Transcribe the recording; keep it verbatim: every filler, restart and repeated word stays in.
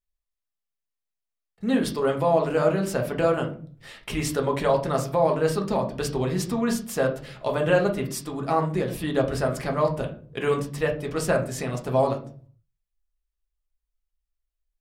Nu står en valrörelse för dörren. Kristdemokraternas valresultat består historiskt sett av en relativt stor andel fyra procent kamrater, runt trettio procent i senaste valet.